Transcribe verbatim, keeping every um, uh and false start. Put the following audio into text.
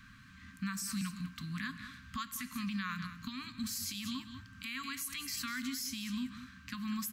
Na suinocultura, pode ser combinado com o silo e o extensor de silo, que eu vou mostrar